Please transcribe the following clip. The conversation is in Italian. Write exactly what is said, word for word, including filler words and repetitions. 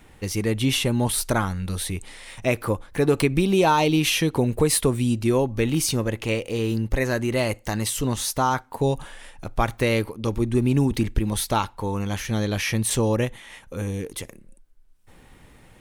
si reagisce mostrandosi. Ecco, credo che Billie Eilish con questo video, bellissimo perché è in presa diretta, nessuno stacco, a parte dopo i due minuti il primo stacco nella scena dell'ascensore, eh, cioè